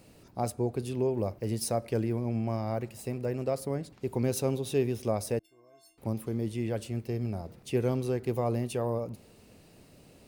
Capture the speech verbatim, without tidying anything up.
as bocas de lobo lá. A gente sabe que ali é uma área que sempre dá inundações e começamos o serviço lá às sete horas, quando foi meio-dia já tinha terminado. Tiramos o equivalente ao